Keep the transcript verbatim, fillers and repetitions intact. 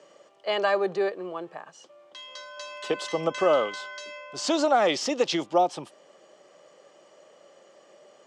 And I would do it in one pass. Tips from the pros. Susan, I see that you've brought some